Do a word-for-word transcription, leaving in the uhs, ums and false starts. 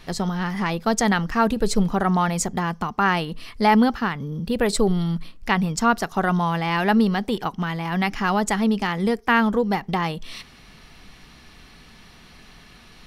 กระทรวงมหาดไทยก็จะนำเข้าที่ประชุมครม.ในสัปดาห์ต่อไปและเมื่อผ่านที่ประชุมการเห็นชอบจากครม.แล้วและมีมติออกมาแล้วนะคะว่าจะให้มีการเลือกตั้งรูปแบบใด